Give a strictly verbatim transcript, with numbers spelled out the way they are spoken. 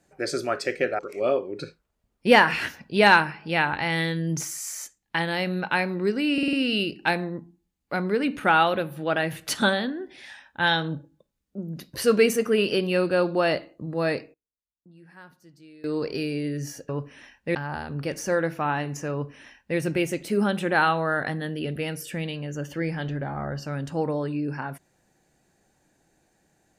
This is my ticket out of the world. Yeah, yeah, yeah. And and I'm I'm really I'm I'm really proud of what I've done. Um so basically in yoga what what you have to do is so um get certified. So there's a basic two hundred hour and then the advanced training is a three hundred hour. So in total you have